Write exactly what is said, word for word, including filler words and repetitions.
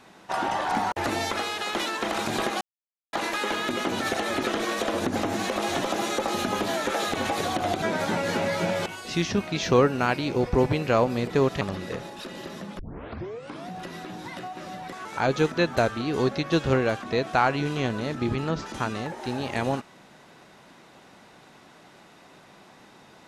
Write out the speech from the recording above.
শিশু কিশোর নারী ও প্রবীণরাও মেতে ওঠে আনন্দে। আয়োজকদের দাবি, ঐতিহ্য ধরে রাখতে তার ইউনিয়নে বিভিন্ন স্থানে তিনি এমন